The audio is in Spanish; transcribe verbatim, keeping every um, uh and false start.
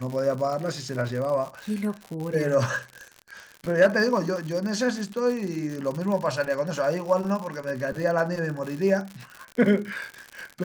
no podía pagarlas y se las llevaba. ¡Qué locura! Pero, pero ya te digo, yo, yo en esas estoy y lo mismo pasaría con eso. Ahí igual no, porque me caería la nieve y moriría.